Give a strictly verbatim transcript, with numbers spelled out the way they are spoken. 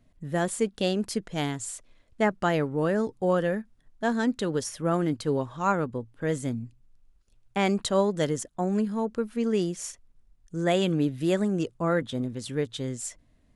Thus it came to pass that by a royal order the hunter was thrown into a horrible prison, and told that his only hope of release lay in revealing the origin of his riches.